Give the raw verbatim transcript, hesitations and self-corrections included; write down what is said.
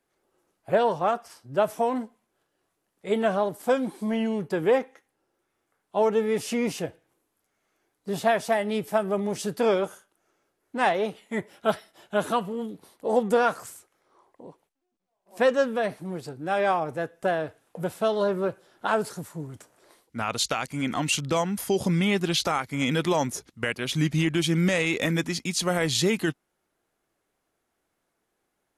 Heel hard davon, innerhalb fünf Minuten weg, oder wir schießen. Dus hij zei niet van we moesten terug. Nee, hij gaf een opdracht. Verder weg moesten. Nou ja, dat uh, bevel hebben we uitgevoerd. Na de staking in Amsterdam volgen meerdere stakingen in het land. Berters liep hier dus in mee en het is iets waar hij zeker